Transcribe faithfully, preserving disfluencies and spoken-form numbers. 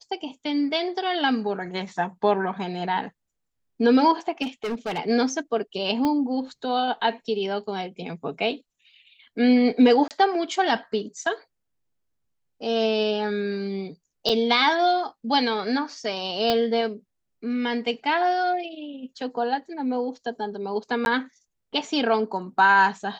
gusta que estén dentro de la hamburguesa, por lo general. No me gusta que estén fuera. No sé por qué, es un gusto adquirido con el tiempo, ¿ok? Mm, me gusta mucho la pizza. Eh, helado, bueno, no sé, el de mantecado y chocolate no me gusta tanto. Me gusta más que si ron con pasas,